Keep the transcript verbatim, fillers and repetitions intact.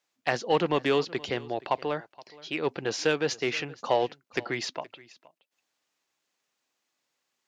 As automobiles became more popular, he opened a service station called the Grease Spot.